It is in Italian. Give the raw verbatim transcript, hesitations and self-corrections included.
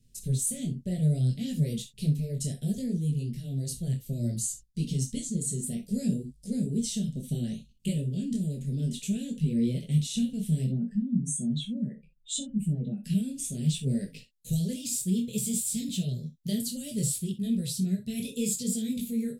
percent better on average compared to other leading commerce platforms. Because businesses that grow, grow with Shopify. Get a one dollar per month trial period at shopify.com slash work. Shopify.com slash work. Quality sleep is essential. That's why the Sleep Number Smart Bed is designed for your